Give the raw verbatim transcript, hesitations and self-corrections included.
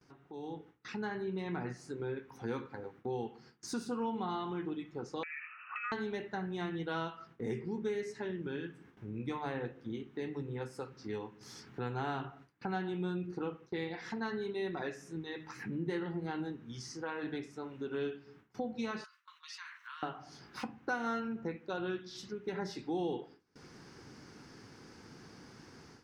않고 하나님의 말씀을 거역하였고 스스로 마음을 돌이켜서 하나님의 땅이 아니라 애굽의 삶을 동경하였기 때문이었었지요. 그러나 하나님은 그렇게 하나님의 말씀에 반대로 행하는 이스라엘 백성들을 포기하셨던 것이 아니라 합당한 대가를 치르게 하시고